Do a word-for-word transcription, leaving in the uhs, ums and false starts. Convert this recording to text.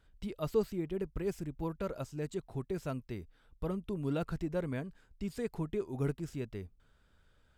ती associated press reporter असल्याचे खोटे सांगते, परंतु मुलाखतीदरम्यान तिचे खोटे उघडकीस येते.